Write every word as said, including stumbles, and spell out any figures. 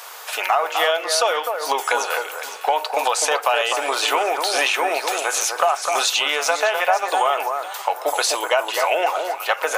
Final de ano sou eu, Lucas, velho. Conto com você para irmos juntos e juntos nesses próximos dias até a virada do ano. Ocupa esse lugar de honra de apresentar